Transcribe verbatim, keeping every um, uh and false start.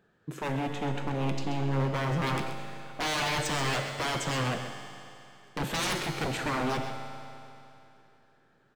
for YouTube twenty eighteen really guys like, oh, that's hot, that's hot. If I could control